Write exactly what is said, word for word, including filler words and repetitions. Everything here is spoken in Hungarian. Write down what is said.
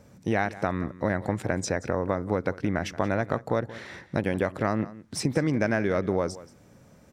jártam olyan konferenciákra, ahol voltak klímás panelek, akkor nagyon gyakran szinte minden előadó az